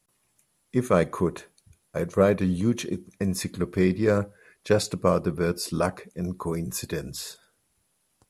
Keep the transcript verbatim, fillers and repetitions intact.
If I could, I'd write a huge encyclopedia just about the words luck and coincidence.